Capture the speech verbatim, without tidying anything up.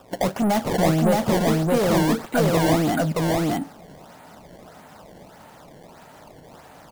a connection with the feeling of the moment.